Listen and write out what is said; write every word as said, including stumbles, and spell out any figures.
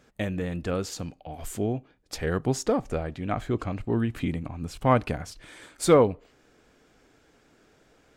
and then does some awful, terrible stuff that I do not feel comfortable repeating on this podcast. So